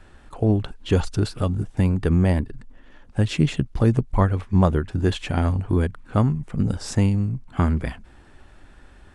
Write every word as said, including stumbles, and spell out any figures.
cold justice of the thing demanded that she should play the part of mother to this child who had come from the same convent.